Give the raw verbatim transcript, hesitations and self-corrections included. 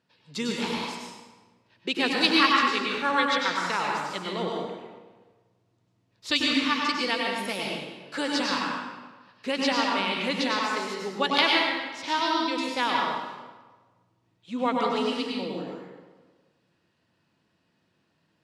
do that. Because we have to encourage ourselves in the Lord. So you have to get up and say, good job. Good job, man. Good job, sis. Whatever, tell yourself you are believing more.